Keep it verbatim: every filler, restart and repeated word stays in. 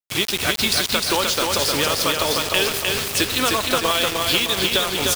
wirklich aktivste Stadt Deutschlands aus dem Jahr zweitausendelf, sind immer noch dabei, jeden Mittag um